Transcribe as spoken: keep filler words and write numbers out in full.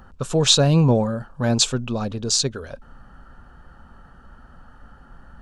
Before saying more, Ransford lighted a cigarette.